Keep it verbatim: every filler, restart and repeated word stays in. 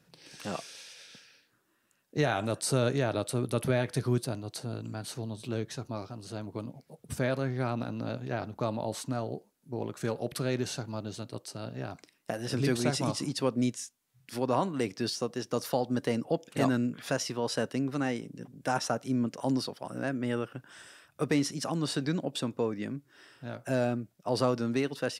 Ja. Ja, en dat, uh, ja dat, dat werkte goed en dat, uh, de mensen vonden het leuk, zeg maar. En dan zijn we gewoon op verder gegaan. En uh, ja, nu kwamen al snel behoorlijk veel optredens, zeg maar. Dus dat, uh, ja... Ja, dat is natuurlijk liep, iets, iets, iets wat niet voor de hand ligt. Dus dat, is, dat valt meteen op ja. in een festivalsetting. Van, hey, daar staat iemand anders of hè, meerdere... opeens iets anders te doen op zo'n podium. Ja. Um, al zou het een wereldfestival